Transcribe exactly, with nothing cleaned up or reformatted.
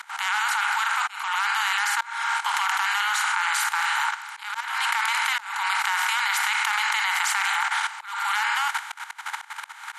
rodeados al cuerpo y colgando del asa o portándolos a la espalda. Llevar únicamente la documentación estrictamente necesaria, procurando